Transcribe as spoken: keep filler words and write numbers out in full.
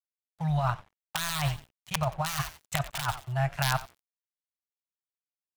กลัวป้ายที่บอกว่าจะปรับนะครับ